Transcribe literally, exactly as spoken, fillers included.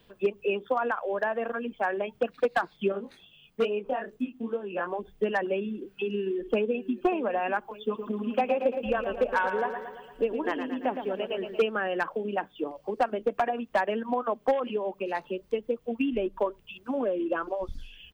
Bien, eso a la hora de realizar la interpretación de ese artículo, digamos, de la ley mil seiscientos veintiséis, ¿verdad?, de la función pública, que efectivamente habla de una limitación en el tema de la jubilación, justamente para evitar el monopolio o que la gente se jubile y continúe, digamos,